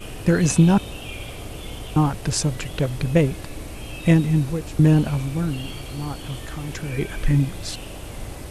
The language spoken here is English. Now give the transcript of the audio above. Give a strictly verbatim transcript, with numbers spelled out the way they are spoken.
there is nothing not the subject of debate, and in which men of learning are not of contrary opinions.